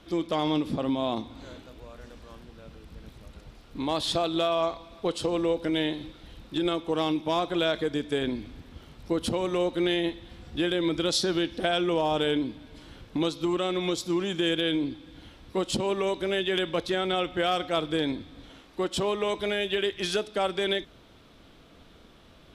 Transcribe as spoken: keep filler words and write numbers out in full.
तू तामन फरमा। माशाअल्लाह कुछ वो लोग ने जिन्हें कुरान पाक लैके दिते हैं, कुछ वो लोग ने जेड़े मदरसे में टैल लवा रहे हैं, मजदूरां नूं मजदूरी दे रहे हैं, कुछ वो लोग ने जेड़े बच्चों नाल प्यार करते हैं, कुछ वो लोग ने जेड़े इज्जत करते हैं।